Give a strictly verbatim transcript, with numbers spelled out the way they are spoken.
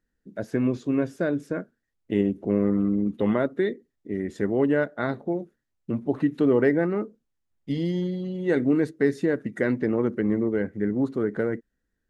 hacemos una salsa eh, con tomate, eh, cebolla, ajo, un poquito de orégano y alguna especia picante, ¿no? Dependiendo de, del gusto de cada quien.